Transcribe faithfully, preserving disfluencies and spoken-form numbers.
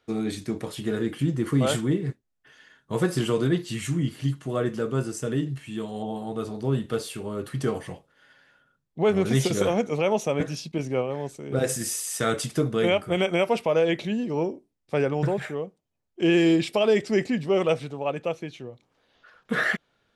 Euh, J'étais au Portugal avec lui, des fois il Ouais. jouait. En fait, c'est le genre de mec qui joue, il clique pour aller de la base à sa lane, puis en, en attendant, il passe sur euh, Twitter, genre. Ouais, mais en Genre, le fait, mec, c'est- il c'est- en va. fait, vraiment, c'est un mec dissipé, ce gars, vraiment, Bah, c'est... c'est c'est un TikTok Mais brain, la, mais la- quoi. la dernière fois, je parlais avec lui, gros, enfin, il y a longtemps, tu vois, et je parlais avec tout avec lui, tu vois, là, je vais devoir aller taffer, tu vois.